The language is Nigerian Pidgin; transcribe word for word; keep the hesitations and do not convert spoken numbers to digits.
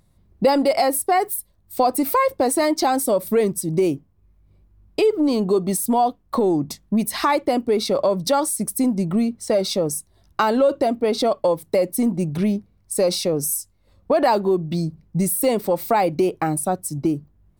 Dem dey expect forty-five percent chance of rain today. Evening go be small cold with high temperature of just sixteen degree Celsius and low temperature of thirteen degree Celsius. Weather go be the same for Friday and Saturday.